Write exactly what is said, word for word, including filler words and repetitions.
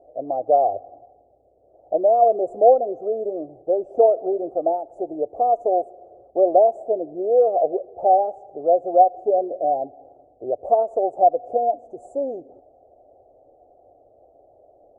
and my God. And now in this morning's reading, very short reading from Acts of the Apostles, we're less than a year past the resurrection, and the apostles have a chance to see